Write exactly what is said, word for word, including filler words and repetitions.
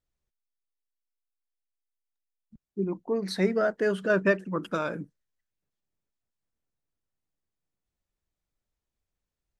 बिल्कुल सही बात है, उसका इफेक्ट पड़ता है।